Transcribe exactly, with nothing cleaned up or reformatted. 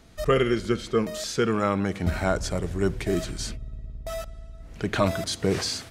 Predators just don't sit around making hats out of rib cages. They conquered space.